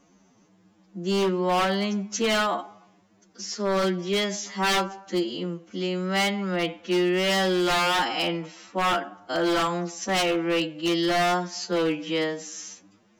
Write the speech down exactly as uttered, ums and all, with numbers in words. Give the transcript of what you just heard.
The volunteer soldiers have to implement material law and fought alongside regular soldiers.